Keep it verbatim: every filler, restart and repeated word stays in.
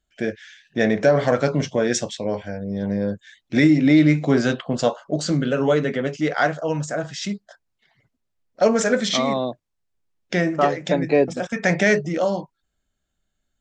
يعني بتعمل حركات مش كويسه بصراحه، يعني يعني ليه ليه ليه كويزات تكون صعبه؟ اقسم بالله رويده جابت لي، عارف اول مساله في الشيت، اول مساله في الشيت اه، كان بتاع كانت التنكات ده. مساله التنكات دي اه.